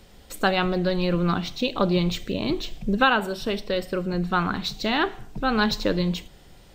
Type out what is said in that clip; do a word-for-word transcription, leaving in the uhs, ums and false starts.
Wstawiamy do niej równości, odjąć pięć. dwa razy sześć to jest równe dwanaście. dwanaście odjąć